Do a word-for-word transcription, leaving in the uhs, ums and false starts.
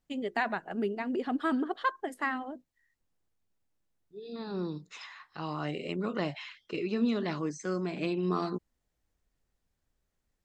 khi người ta bảo là mình đang bị hâm hâm hấp hấp hay sao ấy. Ừm, Rồi em rất là kiểu giống như là hồi xưa mà em ờ,